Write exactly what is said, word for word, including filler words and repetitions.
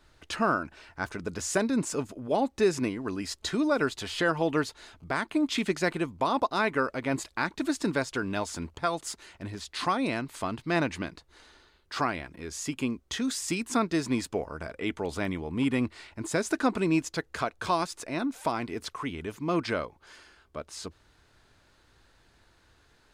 turn after the descendants of Walt Disney released two letters to shareholders backing Chief Executive Bob Iger against activist investor Nelson Peltz and his Trian Fund Management. Trian is seeking two seats on Disney's board at April's annual meeting and says the company needs to cut costs and find its creative mojo. But